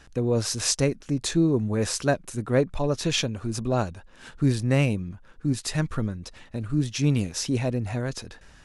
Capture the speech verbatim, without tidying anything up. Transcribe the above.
There was the stately tomb where slept the great politician whose blood, whose name, whose temperament, and whose genius he had inherited.